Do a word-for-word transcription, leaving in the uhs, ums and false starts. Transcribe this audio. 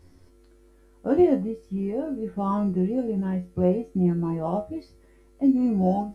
Earlier this year we found a really nice place near my office and we moved